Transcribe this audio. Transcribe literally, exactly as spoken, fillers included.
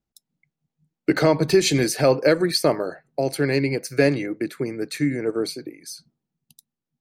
The competition is held every summer, alternating its venue between the two universities.